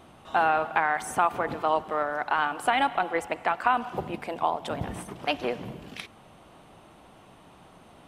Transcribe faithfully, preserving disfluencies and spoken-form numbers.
of our software developer um, sign up on gracemake dot com. Hope you can all join us. Thank you.